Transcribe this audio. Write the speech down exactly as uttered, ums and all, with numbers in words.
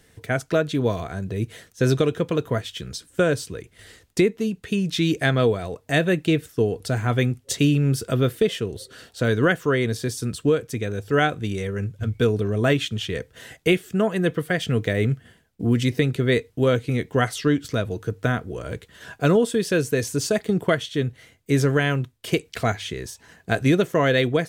Cast, glad you are, Andy. Says, I've got a couple of questions. Firstly, did the P G M O L ever give thought to having teams of officials, so the referee and assistants work together throughout the year and, and build a relationship? If not in the professional game, would you think of it working at grassroots level? Could that work? And also he says this, the second question is around kit clashes. Uh, the other Friday, West